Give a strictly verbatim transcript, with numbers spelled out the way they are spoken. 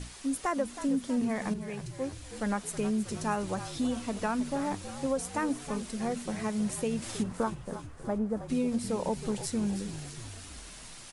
Instead of thinking her ungrateful for not staying to tell what he had done for her, he was thankful to her for having saved his brother by disappearing so opportunely.